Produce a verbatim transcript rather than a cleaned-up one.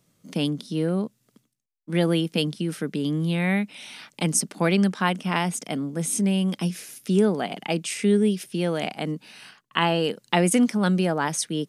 thank you. Really, thank you for being here and supporting the podcast and listening. I feel it. I truly feel it. And I I was in Colombia last week